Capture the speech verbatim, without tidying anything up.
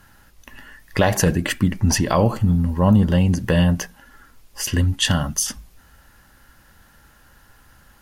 Gleichzeitig spielten sie auch in Ronnie Lane's Band Slim Chance.